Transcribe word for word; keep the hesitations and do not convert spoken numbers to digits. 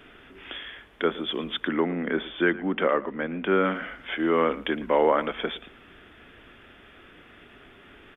dass es uns gelungen ist, sehr gute Argumente für den Bau einer festen